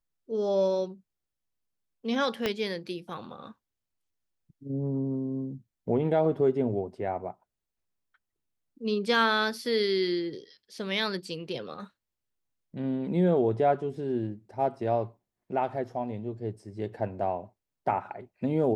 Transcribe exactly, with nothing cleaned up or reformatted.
我，你还有推荐的地方吗？嗯，我应该会推荐我家吧。你家是什么样的景点吗？嗯，因为我家就是它只要拉开窗帘就可以直接看到大海。那因为我